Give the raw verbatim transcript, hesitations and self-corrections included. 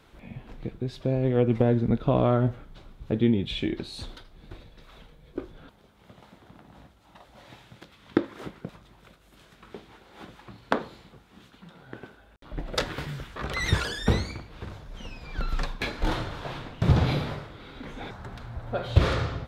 Get this bag. Our other bag's in the car. I do need shoes. Question.